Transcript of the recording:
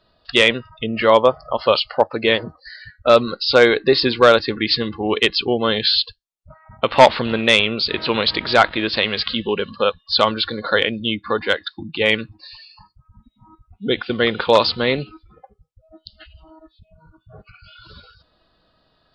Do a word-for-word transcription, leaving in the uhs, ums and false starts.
game in Java, our first proper game. Um, so this is relatively simple. It's almost, apart from the names, it's almost exactly the same as keyboard input. So I'm just going to create a new project called game, make the main class main,